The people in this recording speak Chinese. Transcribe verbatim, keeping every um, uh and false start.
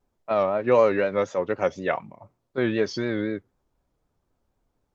呃幼儿园的时候就开始养嘛，所以也是